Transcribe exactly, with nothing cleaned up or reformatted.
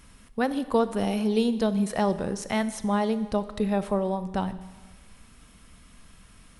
When he got there, he leaned on his elbows and, smiling, talked to her for a long time.